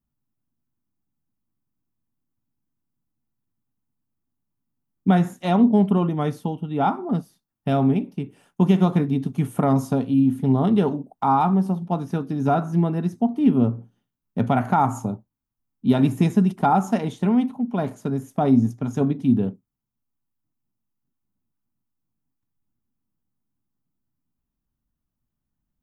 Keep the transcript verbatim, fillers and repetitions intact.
Mas é um controle mais solto de armas, realmente? Porque que eu acredito que França e Finlândia, o- a arma só pode ser utilizada de maneira esportiva. É para caça. E a licença de caça é extremamente complexa nesses países para ser obtida.